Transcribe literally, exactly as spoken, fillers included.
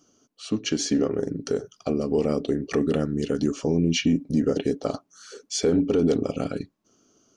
Successivamente ha lavorato in programmi radiofonici di varietà, sempre della Rai.